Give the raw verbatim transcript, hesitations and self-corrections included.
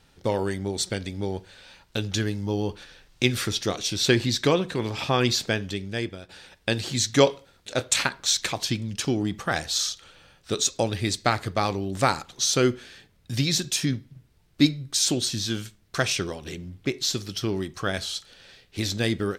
borrowing more, spending more, and doing more infrastructure. So he's got a kind of high-spending neighbour, and he's got a tax-cutting Tory press that's on his back about all that. So these are two big sources of pressure on him, bits of the Tory press, his neighbour